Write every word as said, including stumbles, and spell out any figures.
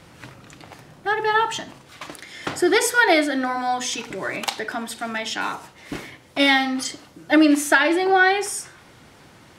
Not a bad option. So this one is a normal chic dory that comes from my shop. And I mean, sizing wise,